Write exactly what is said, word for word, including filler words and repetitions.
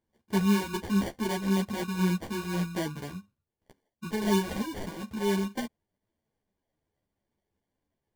powinno być inspirowane pragnieniem służenia dobrem. Dalej ręce priorytet